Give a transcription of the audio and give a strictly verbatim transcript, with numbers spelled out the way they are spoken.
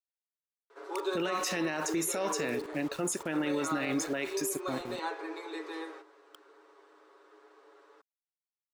The lake turned out to be salted and consequently was named Lake Disappointment.